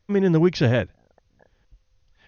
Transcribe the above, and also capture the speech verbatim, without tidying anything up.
coming in the weeks ahead.